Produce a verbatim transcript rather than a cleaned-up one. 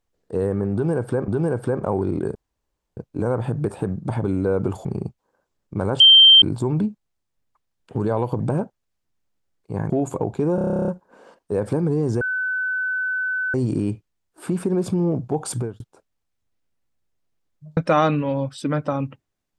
آه، من ضمن الافلام ضمن الافلام او ال- اللي انا بحب بتحب بحب ال- بالخوف، ملهاش الزومبي وليه علاقه بها، يعني خوف او كده. الافلام اللي هي زي زي ايه، في فيلم اسمه بوكس بيرد. سمعت عنه، سمعت عنه.